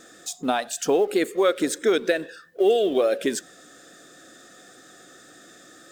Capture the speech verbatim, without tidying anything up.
Night's talk. If work is good, then all work is good.